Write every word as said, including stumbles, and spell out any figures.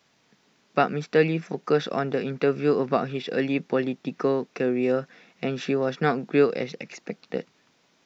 but Mister lee focused on the interview about his early political career and she was not grilled as expected